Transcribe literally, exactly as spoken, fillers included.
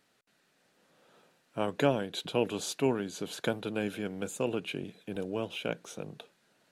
Our guide told us stories of Scandinavian mythology in a Welsh accent.